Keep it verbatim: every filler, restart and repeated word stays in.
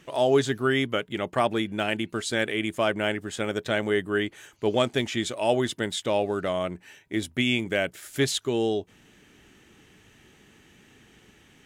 always agree, but, you know, probably ninety percent, eighty-five, ninety percent of the time we agree. But one thing she's always been stalwart on is being that fiscal